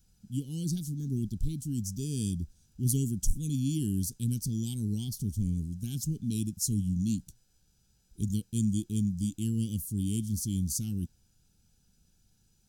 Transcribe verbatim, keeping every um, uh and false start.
you always have to remember what the Patriots did was over twenty years, and that's a lot of roster turnover. That's what made it so unique in the in the in the era of free agency and salary.